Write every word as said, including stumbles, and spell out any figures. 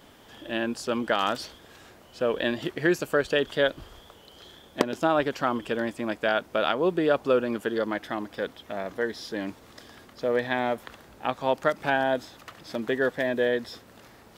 and some gauze. So, and here's the first aid kit. And it's not like a trauma kit or anything like that, but I will be uploading a video of my trauma kit uh, very soon. So we have alcohol prep pads, some bigger Band-Aids,